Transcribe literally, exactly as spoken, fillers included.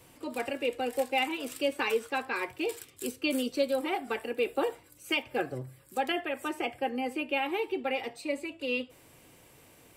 इसको butter paper को क्या है, इसके साइज का काट के इसके नीचे जो है बटर पेपर सेट कर दो। बटर पेपर सेट करने से क्या है कि बड़े अच्छे से केक